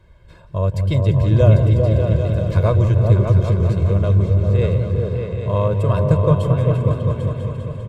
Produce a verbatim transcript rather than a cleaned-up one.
어, 특히 이제 빌라, 다가구 주택을 중심으로 일어나고 있는데 어, 좀 안타까운 측면이 좀 있죠.